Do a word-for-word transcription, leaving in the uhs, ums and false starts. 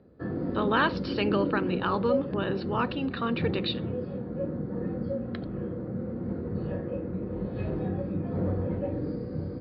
The last single from the album was Walking Contradiction.